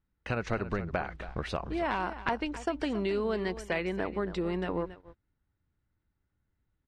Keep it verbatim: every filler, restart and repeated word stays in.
kind of try to bring back or something. Yeah, I think something new and exciting that we're doing that we're